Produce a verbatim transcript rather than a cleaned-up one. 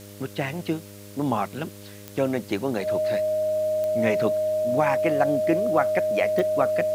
nó chán chứ, nó mệt lắm. Cho nên chỉ có nghệ thuật thôi. Nghệ thuật qua cái lăng kính, qua cách giải thích, qua cách